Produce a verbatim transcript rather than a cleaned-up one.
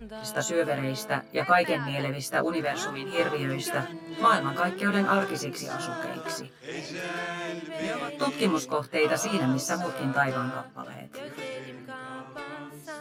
syövereistä ja kaiken nielevistä universumin hirviöistä maailmankaikkeuden arkisiksi asukeiksi. Ne ovat tutkimuskohteita siinä, missä muutkin taivaankappaleet.